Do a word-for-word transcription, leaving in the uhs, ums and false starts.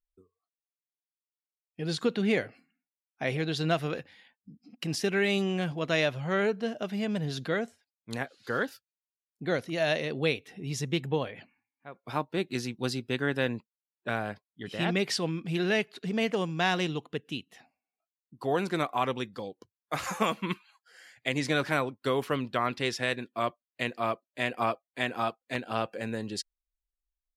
It is good to hear. I hear there's enough of it. Considering what I have heard of him and his girth. Yeah, girth? Girth, yeah, weight. He's a big boy. How how big is he? Was he bigger than uh, your dad? He makes um, he like he made O'Malley look petite. Gordon's gonna audibly gulp, um, and he's gonna kind of go from Dante's head and up and up and up and up and up, and then just